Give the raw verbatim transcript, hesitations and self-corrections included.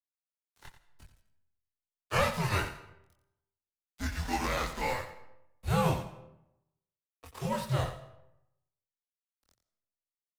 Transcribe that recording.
Activate! Did you go to Asgard? No! Of course not!